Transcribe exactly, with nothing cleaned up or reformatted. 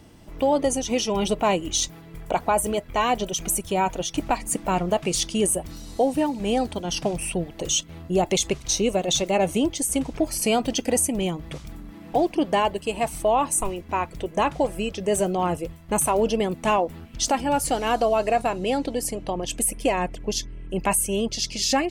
todas as regiões do país. Para quase metade dos psiquiatras que participaram da pesquisa, houve aumento nas consultas e a perspectiva era chegar a vinte e cinco por cento de crescimento. Outro dado que reforça o impacto da covid dezenove na saúde mental está relacionado ao agravamento dos sintomas psiquiátricos em pacientes que já